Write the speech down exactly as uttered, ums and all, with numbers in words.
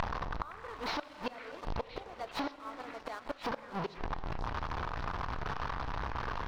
ఆంధ్ర విశ్వవిద్యాలయం ఉత్తర దక్షిణ ఆవరణ క్యాంపస్ ఉంది.